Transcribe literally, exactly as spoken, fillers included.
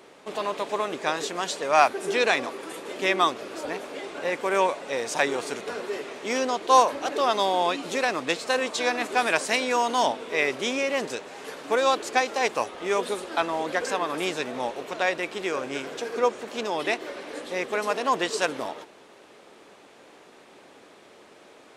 マウントのところに関しましては従来の K マウントですね、これを採用するというのと、あとはあの従来のデジタル一眼レフカメラ専用の ディーエー レンズ、これを使いたいというあのお客様のニーズにもお応えできるように、一応クロップ機能でこれまでのデジタルの